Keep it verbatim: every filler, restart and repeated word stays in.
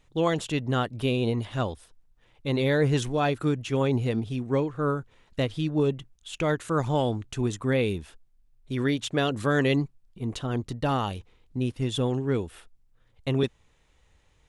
Lawrence did not gain in health, and ere his wife could join him he wrote her that he would start for home to his grave. He reached Mount Vernon in time to die 'neath his own roof, and with